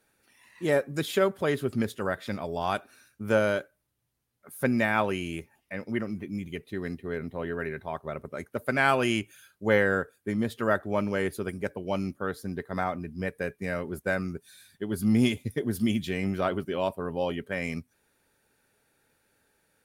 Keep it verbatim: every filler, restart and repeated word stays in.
Yeah, the show plays with misdirection a lot. The finale, and we don't need to get too into it until you're ready to talk about it, but like the finale where they misdirect one way so they can get the one person to come out and admit that, you know, it was them, it was me, it was me, James, I was the author of all your pain.